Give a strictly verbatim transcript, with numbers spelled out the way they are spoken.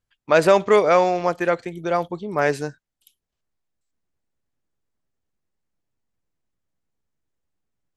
Mas é um, pro- é um material que tem que durar um pouquinho mais, né?